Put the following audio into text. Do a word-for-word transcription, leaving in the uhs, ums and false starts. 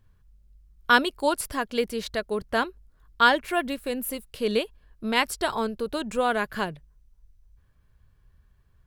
আমি কোচ থাকলে চেষ্টা করতাম, আল্ট্রা ডিফেন্সিভ খেলে ম্যাচটা অন্তত ড্র রাখার।